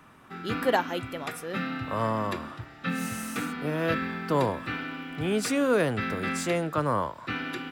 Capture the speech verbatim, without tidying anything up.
いくら入ってます？ああ、えー、っとにじゅうえんといちえんかな。